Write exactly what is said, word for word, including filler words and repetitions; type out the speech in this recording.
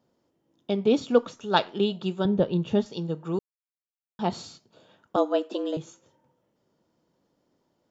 And this looks likely given the interest in the group has a waiting list.